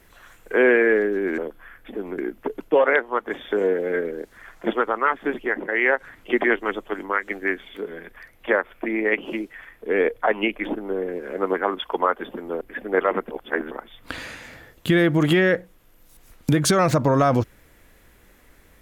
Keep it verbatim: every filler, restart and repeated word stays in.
ε, το ρεύμα της, ε, της μετανάστευσης και η Αχαΐα, κυρίως μέσα από το λιμάνι της, ε, και αυτή έχει ε, ανήκει στην, ε, ένα μεγάλο της κομμάτι στην, στην Ελλάδα της βάσης. Κύριε Υπουργέ, δεν ξέρω αν θα προλάβω